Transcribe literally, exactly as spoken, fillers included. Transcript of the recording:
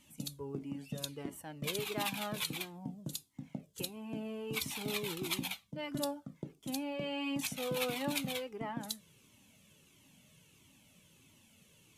simbolizando essa negra razão. Quem sou eu, negro? Quem sou eu, negra?